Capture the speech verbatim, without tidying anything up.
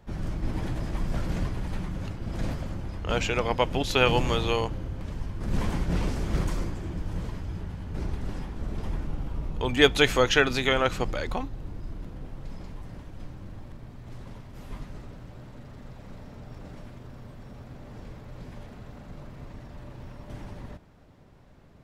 Da stehen noch ein paar Busse herum, also... Und ihr habt euch vorgestellt, dass ich an euch vorbeikomme?